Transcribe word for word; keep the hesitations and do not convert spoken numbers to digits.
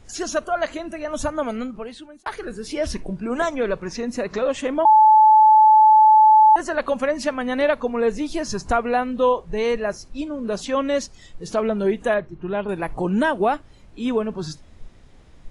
Gracias a toda la gente que ya nos anda mandando por ahí su mensaje. Les decía, se cumplió un año de la presidencia de Claudia Sheinbaum. Desde la conferencia mañanera, como les dije, se está hablando de las inundaciones. Está hablando ahorita el titular de la Conagua. Y bueno, pues